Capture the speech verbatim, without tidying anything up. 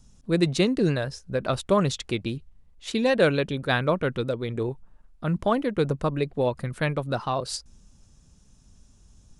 With a gentleness that astonished Kitty, she led her little granddaughter to the window and pointed to the public walk in front of the house.